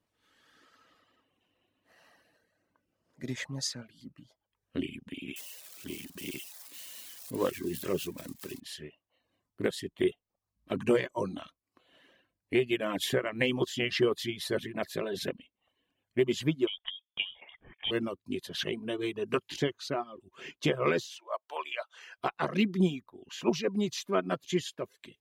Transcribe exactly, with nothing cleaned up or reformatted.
Když mě se líbí. Líbí, líbí. Uvažuj s rozumem, princi. Kdo jsi ty? A kdo je ona? Jediná dcera nejmocnějšího císaři na celé zemi. Kdybys viděl jednotnice, se jim nevejde do třech sálů, těch lesů a polí a, a rybníků, služebnictva na tři stovky.